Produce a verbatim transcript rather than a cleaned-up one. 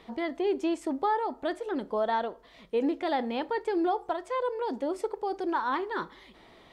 అభ్యర్థి జి సుబ్బారావు ప్రజలను కోరారు. ఎన్నికల నేపథ్యంలో ప్రచారంలో దూసుకుపోతున్న ఆయన